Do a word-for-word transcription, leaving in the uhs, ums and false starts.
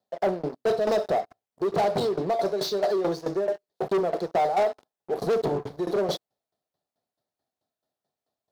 أن تتمتع بتعديل المقدرة الشرائية والزادات وقيمة القطاع العام وخذته بديترونش